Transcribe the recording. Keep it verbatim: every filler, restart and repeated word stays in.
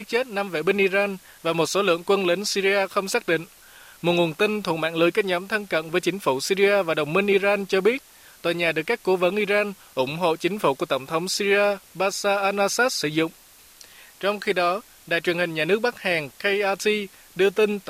chết năm vệ binh Iran và một số lượng quân lính Syria không xác định. Một nguồn tin thuộc mạng lưới các nhóm thân cận với chính phủ Syria và đồng minh Iran cho biết, tòa nhà được các cố vấn Iran ủng hộ chính phủ của Tổng thống Syria Bashar al-Assad sử dụng. Trong khi đó, đài truyền hình nhà nước Bắc Hàn K R T đưa tin